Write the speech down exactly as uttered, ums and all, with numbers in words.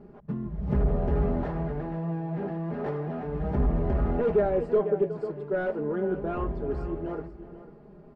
Hey guys, don't forget to subscribe and ring the bell to receive notifications.